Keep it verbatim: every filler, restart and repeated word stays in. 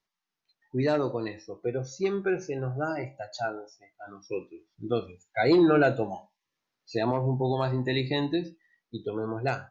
Cuidado con eso, pero siempre se nos da esta chance a nosotros. Entonces, Caín no la tomó. Seamos un poco más inteligentes y tomémosla.